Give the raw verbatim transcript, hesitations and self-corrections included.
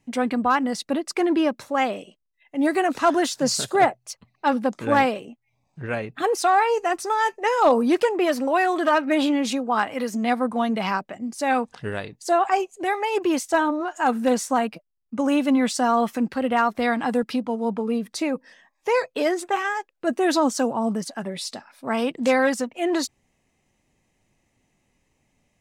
Drunken Botanist, but it's going to be a play. And you're going to publish the script of the play. Right. right. I'm sorry, that's not, no, you can be as loyal to that vision as you want. It is never going to happen. So, right. so I, there may be some of this, like, believe in yourself and put it out there and other people will believe too. There is that, but there's also all this other stuff, right? There is an industry